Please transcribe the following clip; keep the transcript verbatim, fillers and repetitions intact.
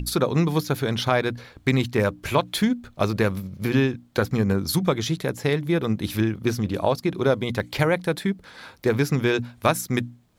oder unbewusst dafür entscheidet, bin ich der Plot-Typ, also der will, dass mir eine super Geschichte erzählt wird und ich will wissen, wie die ausgeht, oder bin ich der Character-Typ, der wissen will, was mit